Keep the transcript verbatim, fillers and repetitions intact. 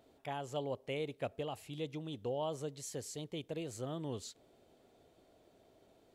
Casa lotérica pela filha de uma idosa de sessenta e três anos.